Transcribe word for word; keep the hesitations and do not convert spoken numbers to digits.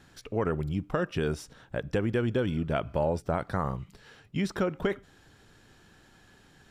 order when you purchase at w w w dot balls dot com. Use code QUICK.